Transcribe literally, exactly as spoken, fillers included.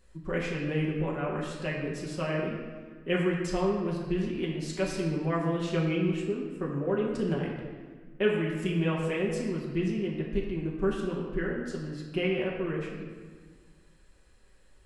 Pressure made upon our stagnant society. Every tongue was busy in discussing the marvelous young Englishman from morning to night. Every female fancy was busy in depicting the personal appearance of this gay apparition.